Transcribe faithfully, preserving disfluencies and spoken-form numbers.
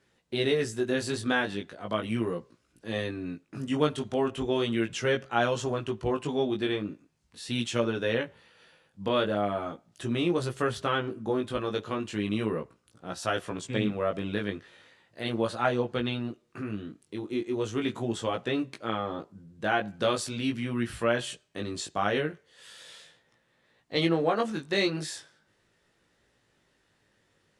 It is that there's this magic about Europe. And you went to Portugal in your trip. I also went to Portugal. We didn't see each other there, but uh, to me, it was the first time going to another country in Europe, aside from Spain, where I've been living, and it was eye-opening. it, it, it was really cool. So I think uh, that does leave you refreshed and inspired. And you know, one of the things